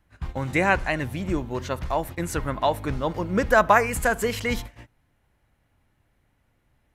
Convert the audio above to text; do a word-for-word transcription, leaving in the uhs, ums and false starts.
Und der hat eine Videobotschaft auf Instagram aufgenommen und mit dabei ist tatsächlich